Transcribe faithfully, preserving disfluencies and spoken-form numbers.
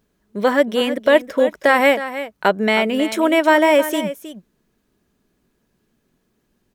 वह गेंद पर थूकता है। अब मैं नहीं छूने वाला ऐसी।